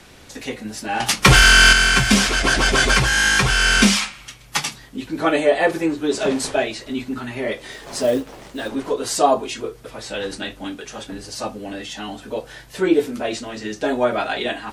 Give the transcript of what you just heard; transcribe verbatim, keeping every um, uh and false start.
the kick and the snare. You can kind of hear everything's with its own space, and you can kind of hear it. So, no, we've got the sub, which if I solo, there's no point, but trust me, there's a sub on one of those channels. We've got three different bass noises. Don't worry about that. You don't have